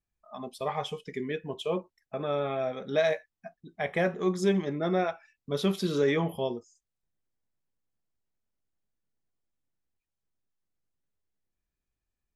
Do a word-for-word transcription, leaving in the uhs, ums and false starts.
انا بصراحه شفت كميه ماتشات. انا لا اكاد اجزم ان انا ما شفتش زيهم خالص.